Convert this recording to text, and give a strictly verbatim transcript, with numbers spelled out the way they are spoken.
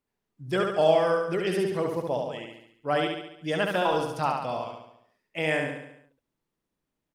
there are there is a pro football league, right? The N F L is the top dog. And